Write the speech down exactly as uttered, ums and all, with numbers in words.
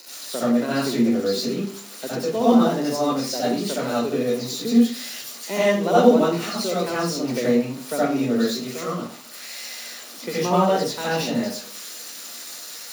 from McMaster University, a diploma in Islamic Studies from Al Huda Institute, and level one pastoral counseling training from the University of Toronto. Kashmala is passionate